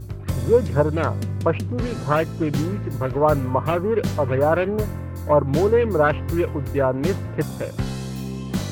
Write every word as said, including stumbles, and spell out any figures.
ये झरना पश्चिमी घाट के बीच भगवान महावीर अभयारण्य और मोलेम राष्ट्रीय उद्यान में स्थित है।